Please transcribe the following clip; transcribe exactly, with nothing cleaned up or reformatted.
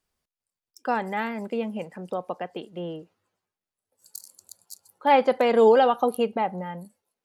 ก่อนหน้านั้นก็ยังเห็นทำตัวปกติดี ใครจะไปรู้ล่ะว่าเขาคิดแบบนั้น